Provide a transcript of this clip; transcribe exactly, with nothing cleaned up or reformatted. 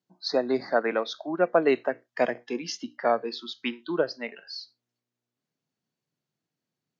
se aleja de la oscura paleta característica de sus pinturas negras.